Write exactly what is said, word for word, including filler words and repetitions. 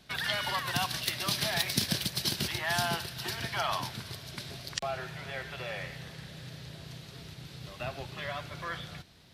Sample up and up, and she's okay. She has two to go. Rider through there today. So that will clear out the first